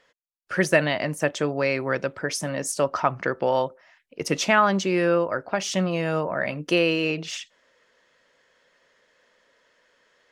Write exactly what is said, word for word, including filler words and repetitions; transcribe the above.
present it in such a way where the person is still comfortable to challenge you or question you or engage.